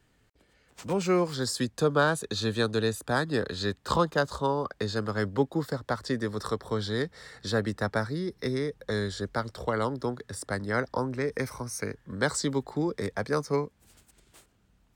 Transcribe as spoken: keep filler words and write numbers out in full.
Bonjour, je suis Thomas, je viens de l'Espagne, j'ai trente-quatre ans et j'aimerais beaucoup faire partie de votre projet. J'habite à Paris et euh, je parle trois langues, donc espagnol, anglais et français. Merci beaucoup et à bientôt.